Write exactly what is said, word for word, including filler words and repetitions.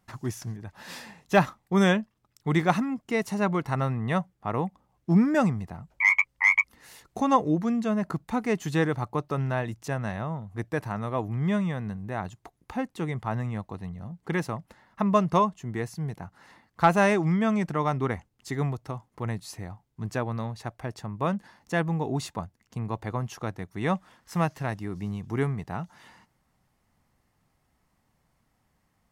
하고 있습니다. 자, 오늘 우리가 함께 찾아볼 단어는요, 바로 운명입니다. 코너 오 분 전에 급하게 주제를 바꿨던 날 있잖아요. 그때 단어가 운명이었는데 아주 폭발적인 반응이었거든요. 그래서 한 번 더 준비했습니다. 가사에 운명이 들어간 노래 지금부터 보내주세요. 문자번호 샵 팔천 번, 짧은 거 오십 원, 긴 거 백 원 추가되고요. 스마트 라디오 미니 무료입니다.